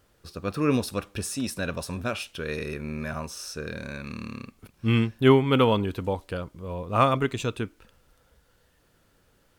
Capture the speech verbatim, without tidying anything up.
Jag tror det måste varit precis när det var som värst med hans... Eh... Mm, jo, men då var han ju tillbaka. Han brukar köra typ